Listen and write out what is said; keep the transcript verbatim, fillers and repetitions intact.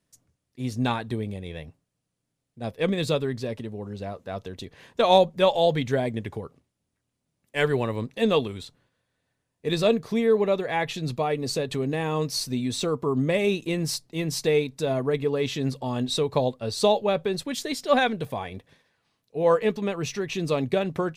he's not doing anything. Nothing. I mean, there's other executive orders out, out there too. They'll all, they'll all be dragged into court. Every one of them, and they'll lose. It is unclear what other actions Biden is set to announce. The usurper may inst- instate uh, regulations on so-called assault weapons, which they still haven't defined, or implement restrictions on gun pur-